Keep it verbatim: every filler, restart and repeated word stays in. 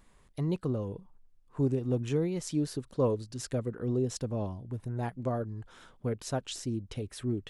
and Niccolò, who the luxurious use of cloves discovered earliest of all, within that garden where such seed takes root,